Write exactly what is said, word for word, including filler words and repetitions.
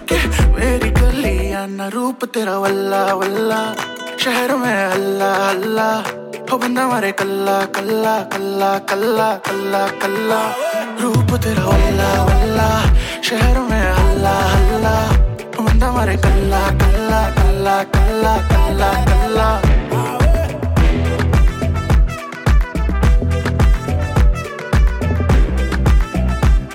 मेरी गलियां ना रूप तेरा वल्ला वल्ला शहर में हल्ला हल्ला हो बंदा मारे कल्ला कल्ला कल्ला कल्ला कल्ला कल्ला रूप तेरा वल्ला वल्ला शहर में हल्ला हल्ला हो बंदा मारे कल्ला कल्ला कल्ला कल्ला कल्ला कल्ला